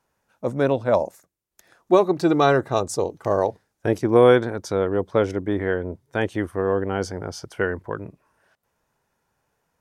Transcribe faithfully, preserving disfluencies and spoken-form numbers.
of mental health. Welcome to the Minor Consult, Carl. Thank you, Lloyd. It's a real pleasure to be here, and thank you for organizing this. It's very important.